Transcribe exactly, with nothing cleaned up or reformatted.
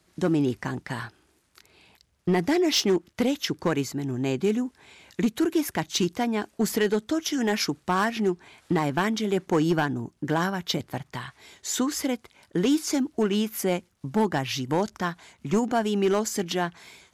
Dominikanka. Na današnju treću korizmenu nedjelju liturgijska čitanja usredotočuju našu pažnju na Evanđelje po Ivanu, glava četvrta, susret licem u lice Boga života, ljubavi i milosrđa